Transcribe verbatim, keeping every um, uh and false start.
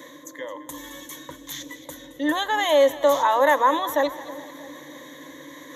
Let's go. Luego de esto, ahora vamos al